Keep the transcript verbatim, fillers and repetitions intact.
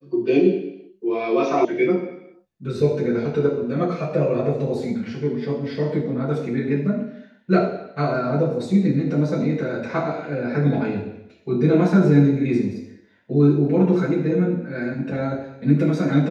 قدامي و- واسعى لكده. بالظبط كده، حط ده قدامك حتى لو الهدف ده بسيط، مش شرط مش شرط مش شرط يكون هدف كبير جدا. لا، ه- هدف بسيط ان انت مثلا ايه ت- تحقق آه، حاجه معينه. وادينا مثلا زي الانجليزي مثلا. و- وبرضه خليك دايما آه، انت ان انت مثلا يعني